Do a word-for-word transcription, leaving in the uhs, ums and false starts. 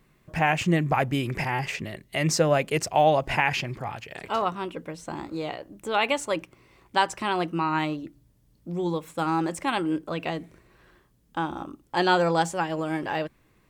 passionate by being passionate. And so, like, it's all a passion project. Oh, one hundred percent, yeah. So I guess, like, that's kind of, like, my rule of thumb. It's kind of, like, a um, another lesson I learned. I